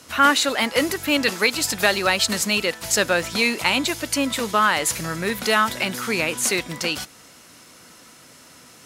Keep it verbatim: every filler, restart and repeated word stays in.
Partial and independent registered valuation is needed so both you and your potential buyers can remove doubt and create certainty.